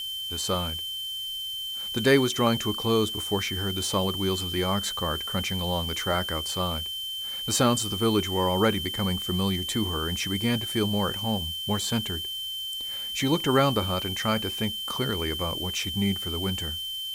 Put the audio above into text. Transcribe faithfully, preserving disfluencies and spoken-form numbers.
Decide. The day was drawing to a close before she heard the solid wheels of the ox cart crunching along the track outside. The sounds of the village were already becoming familiar to her, and she began to feel more at home, more centered. She looked around the hut and tried to think clearly about what she'd need for the winter.